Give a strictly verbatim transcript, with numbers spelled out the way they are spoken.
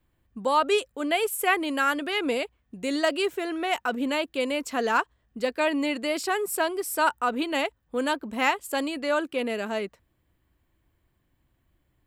बॉबी उन्नैस सए निनानबे मे दिल्लगी फिल्ममे अभिनय कयने छलाह जकर निर्देशन सङ्ग सह अभिनय हुनक भाय सनी देओल कयने रहथि।